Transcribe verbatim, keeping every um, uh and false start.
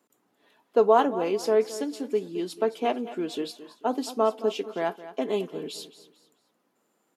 The waterways are extensively used by cabin cruisers, other small pleasure craft, and anglers.